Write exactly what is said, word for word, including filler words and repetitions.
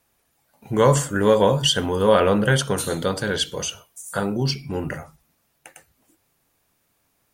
Gough luego se mudó a Londres con su entonces esposo, Angus Munro.